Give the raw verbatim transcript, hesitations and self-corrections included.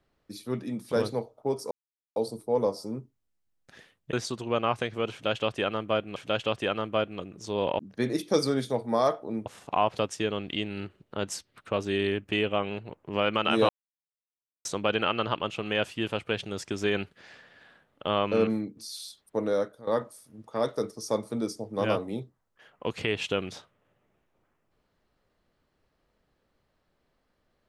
Ich würde ihn vielleicht noch kurz außen vor lassen. Wenn ich so drüber nachdenken würde, vielleicht auch die anderen beiden, vielleicht auch die anderen beiden so auf, Wen ich persönlich noch mag und auf A platzieren und ihn als quasi B-Rang, weil man einfach ja. Und bei den anderen hat man schon mehr vielversprechendes gesehen. Ähm, ähm, von der Charakter, Charakter interessant finde, ist noch Nanami. Ja. Okay, stimmt.